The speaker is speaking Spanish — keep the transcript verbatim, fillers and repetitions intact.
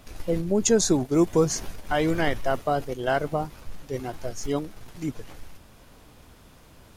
En muchos subgrupos hay una etapa de larva de natación libre.